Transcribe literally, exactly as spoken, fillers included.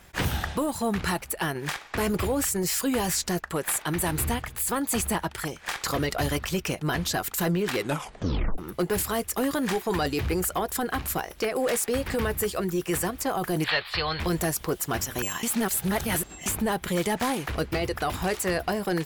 Bochum packt an. Beim großen Frühjahrsstadtputz am Samstag, zwanzigsten April. Trommelt eure Clique, Mannschaft, Familie nach und befreit euren Bochumer Lieblingsort von Abfall. Der U S B kümmert sich um die gesamte Organisation und das Putzmaterial. Ist am April dabei und meldet noch heute euren